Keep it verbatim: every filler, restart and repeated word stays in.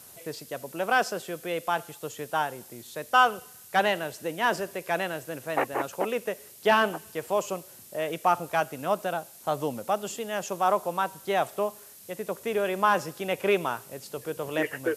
έκθεση και από πλευρά σας, η οποία υπάρχει στο σιρτάρι της ΕΤΑΔ. Κανένας δεν νοιάζεται, κανένας δεν φαίνεται να ασχολείται και αν και εφόσον ε, υπάρχουν κάτι νεότερα θα δούμε. Πάντως είναι ένα σοβαρό κομμάτι και αυτό, γιατί το κτίριο ρημάζει και είναι κρίμα, έτσι το οποίο το βλέπουμε